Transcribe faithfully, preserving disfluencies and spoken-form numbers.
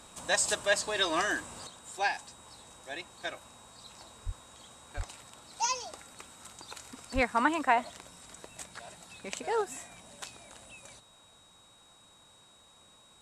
That's the best way to learn. Flat. Ready? Pedal. Pedal. Here, hold my hand, Kaya. Here she goes.